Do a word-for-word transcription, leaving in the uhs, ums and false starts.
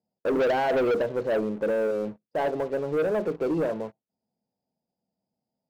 el verano, y otras veces hay, pero, o sea, como que nos dieron lo que queríamos.